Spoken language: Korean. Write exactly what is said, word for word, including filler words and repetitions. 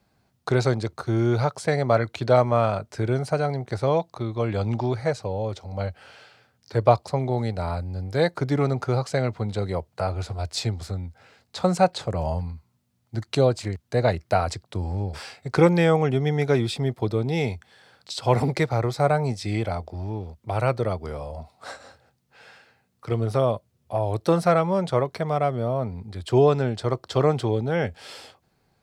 그래서 인제 그 학생의 말을 귀담아 들은 사장님께서 그걸 연구해서 정말 대박 성공이 났는데 그 뒤로는 그 학생을 본 적이 없다. 그래서 마치 무슨 천사처럼 느껴질 때가 있다 아직도. 그런 내용을 유미미가 유심히 보더니 "저런 게 바로 사랑이지."라고 말하더라고요. 그러면서 어 어떤 사람은 저렇게 말하면 인제 조언을 저렇 저런 조언을